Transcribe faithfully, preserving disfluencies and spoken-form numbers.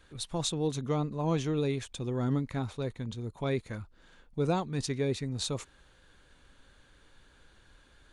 It was possible to grant large relief to the Roman Catholic and to the Quaker without mitigating the suffering.